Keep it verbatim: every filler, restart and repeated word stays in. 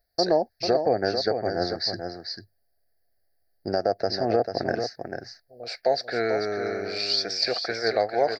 Non, non, japonaise, japonaise aussi. aussi. Une adaptation, Une adaptation japonaise. japonaise. Je pense que c'est sûr que je vais la voir.